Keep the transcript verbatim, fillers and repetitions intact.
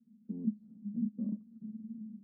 shorts and socks.